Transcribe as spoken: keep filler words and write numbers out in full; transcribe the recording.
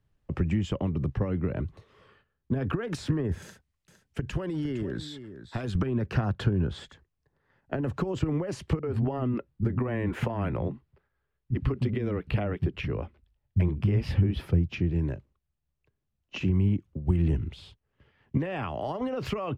a producer onto the program. Now, Greg Smith, for twenty years, twenty years, has been a cartoonist. And, of course, when West Perth won the grand final, he put together a caricature. And guess who's featured in it? Jimmy Williams. Now, I'm going to throw a